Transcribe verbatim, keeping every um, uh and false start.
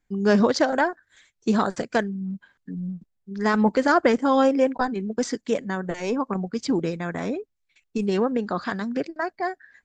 người hỗ trợ đó, thì họ sẽ cần ừm, làm một cái job đấy thôi, liên quan đến một cái sự kiện nào đấy hoặc là một cái chủ đề nào đấy. Thì nếu mà mình có khả năng viết lách á,